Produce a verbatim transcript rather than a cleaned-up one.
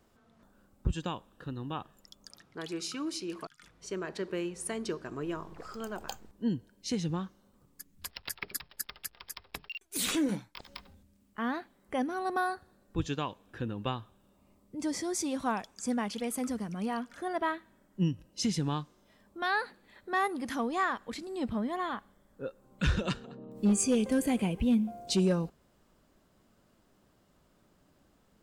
不知道，可能吧。那就休息一会儿，先把这杯三九感冒药喝了吧。嗯，谢谢妈。啊，感冒了吗？不知道，可能吧。你就休息一会儿，先把这杯三九感冒药喝了吧。嗯，谢谢妈。妈，妈，你个头呀！我是你女朋友啦。呃，一切都在改变，只有